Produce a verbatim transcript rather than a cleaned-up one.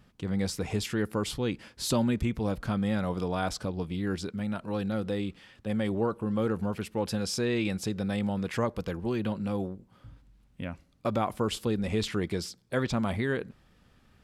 giving us the history of First Fleet. So many people have come in over the last couple of years that may not really know. They they may work remote of Murfreesboro, Tennessee, and see the name on the truck, but they really don't know yeah. about First Fleet and the history, because every time I hear it,